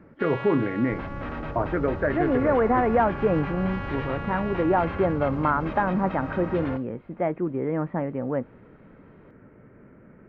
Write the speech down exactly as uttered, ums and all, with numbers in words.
这个范围内，啊，这个在这。所以你认为他的要件已经符合贪污的要件了吗？当然，他讲柯建铭也是在助理任用上有点问题。